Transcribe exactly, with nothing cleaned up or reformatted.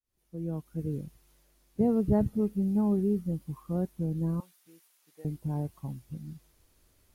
for your career. There was absolutely no reason for her to announce this to the entire company.